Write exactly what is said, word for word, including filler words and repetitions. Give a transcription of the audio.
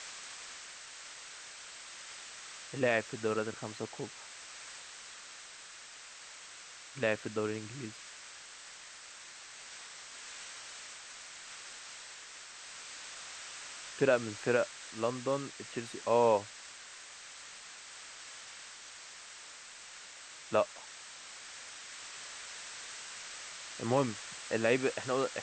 لاعب في الدوريات الخمسة الكبرى. لاعب في الدوري الإنجليزي. فرق من فرق لندن. تشيلسي اه لا. المهم اللعيب احنا